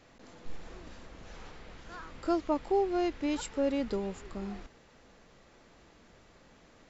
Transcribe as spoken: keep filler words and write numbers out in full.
колпаковая печь поредовка